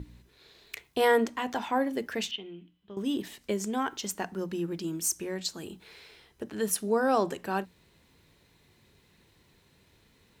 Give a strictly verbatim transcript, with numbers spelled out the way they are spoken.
And at the heart of the Christian belief is not just that we'll be redeemed spiritually, but that this world that God